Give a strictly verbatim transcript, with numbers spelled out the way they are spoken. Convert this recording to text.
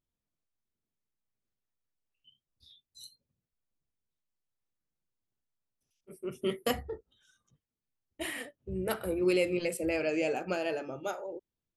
No, a William ni le celebra Día de la Madre a la mamá.